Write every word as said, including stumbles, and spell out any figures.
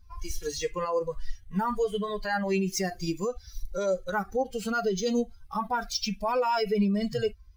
șaptesprezece până la urmă. N-am văzut, domnul Traian, o inițiativă. Raportul suna de genul, am participat la evenimentele